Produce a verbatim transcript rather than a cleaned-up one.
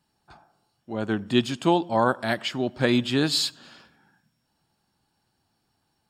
whether digital or actual pages.